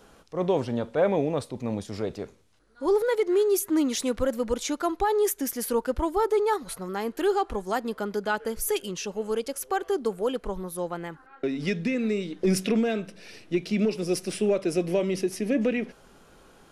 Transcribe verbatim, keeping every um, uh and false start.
Продовження теми у наступному сюжеті. Головна відмінність нинішньої передвиборчої кампанії – стислі сроки проведення, основна інтрига – провладні кандидати. Все інше, говорять експерти, доволі прогнозоване. Єдиний інструмент, який можна застосувати за два місяці виборів